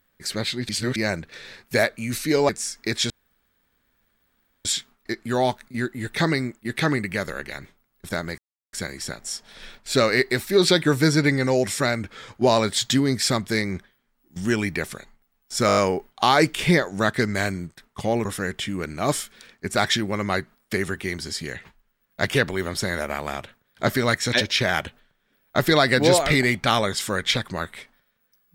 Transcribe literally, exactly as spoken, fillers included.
especially at the end, that you feel like it's it's just it, you're all you're you're coming you're coming together again, if that makes any sense. So it, it feels like you're visiting an old friend while it's doing something really different. So I can't recommend Call of Warfare two enough. It's actually one of my favorite games this year. I can't believe I'm saying that out loud. I feel like such I, a Chad. I feel like I well, just paid eight dollars for a check mark.